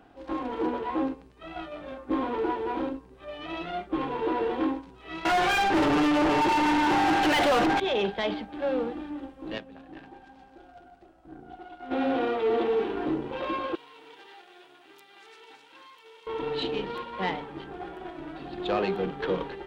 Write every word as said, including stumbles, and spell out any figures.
A matter of taste, I suppose. Never like that. She's fat. She's a jolly good cook.